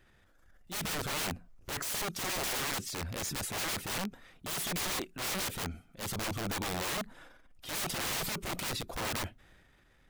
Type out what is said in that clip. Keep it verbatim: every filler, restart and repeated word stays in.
이 방송은 백스트 와이어리스 에스비에스 에프엠, 이수기 라인 에프엠에서 방송되고 있는 기상청의 뉴스 포드캐스트 코너를